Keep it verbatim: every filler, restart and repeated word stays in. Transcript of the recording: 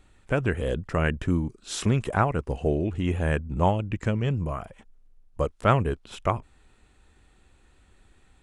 Featherhead tried to slink out at the hole he had gnawed to come in by, but found it stopped.